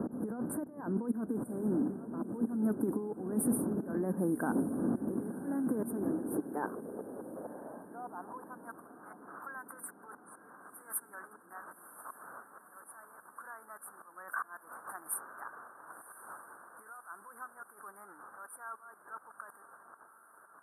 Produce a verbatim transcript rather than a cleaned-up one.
유럽 최대 안보협의체인 유럽 안보협력기구 오에스씨 연례 회의가 내일 폴란드에서 열렸습니다. 유럽 안보협력기구는 폴란드 중부 리브에서 열린 이날 회의에서 러시아의 우크라이나 침공을 강하게 비판했습니다. 유럽 안보협력기구는 러시아와 유럽 국가들